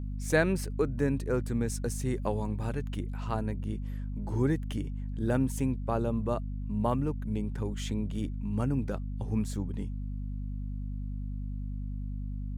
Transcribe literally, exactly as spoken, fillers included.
ꯁꯥꯝꯁ ꯎꯗ ꯗꯤꯟ ꯏꯜꯇꯨꯠꯃꯤꯁ ꯑꯁꯤ ꯑꯋꯥꯡ ꯚꯥꯔꯠꯀꯤ ꯍꯥꯟꯅꯒꯤ ꯘꯨꯔꯤꯗꯀꯤ ꯂꯝꯁꯤꯡ ꯄꯥꯜꯂꯝꯕ ꯃꯥꯝꯂꯨꯛ ꯅꯤꯡꯊꯧꯁꯤꯡꯒꯤ ꯃꯅꯨꯡꯗ ꯑꯍꯨꯝꯁꯨꯕꯅꯤ꯫